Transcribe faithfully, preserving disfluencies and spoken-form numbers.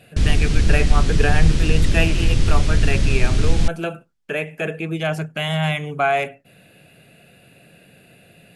करते हैं, क्योंकि ट्रैक वहाँ पे ग्रैंड विलेज का ही एक प्रॉपर ट्रैक ही है। हम लोग मतलब ट्रैक करके भी जा सकते हैं एंड बाय